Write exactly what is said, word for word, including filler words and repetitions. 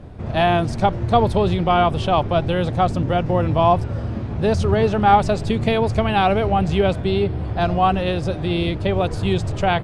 and a couple tools you can buy off the shelf, but there is a custom breadboard involved. This Razer mouse has two cables coming out of it. One's U S B and one is the cable that's used to track